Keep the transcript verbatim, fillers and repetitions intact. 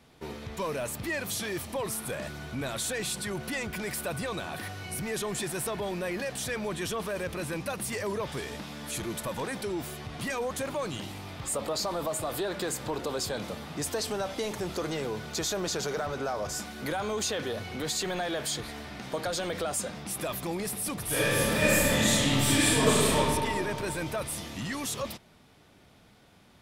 Po raz pierwszy w Polsce na sześciu pięknych stadionach zmierzą się ze sobą najlepsze młodzieżowe reprezentacje Europy. Wśród faworytów biało-czerwoni. Zapraszamy Was na wielkie sportowe święto. Jesteśmy na pięknym turnieju. Cieszymy się, że gramy dla Was. Gramy u siebie, gościmy najlepszych. Pokażemy klasę. Stawką jest sukces. Przyszłość polskiej reprezentacji już od